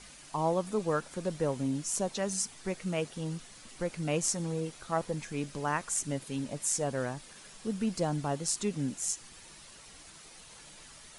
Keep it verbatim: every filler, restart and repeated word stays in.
All of the work for the building, such as brick making, brick masonry, carpentry, blacksmithing, et cetera, would be done by the students.